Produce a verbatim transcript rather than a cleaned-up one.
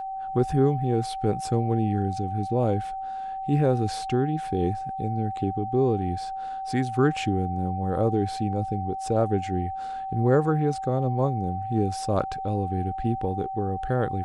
with whom he has spent so many years of his life. He has a sturdy faith in their capabilities, sees virtue in them where others see nothing but savagery, and wherever he has gone among them, he has sought to elevate a people that were apparently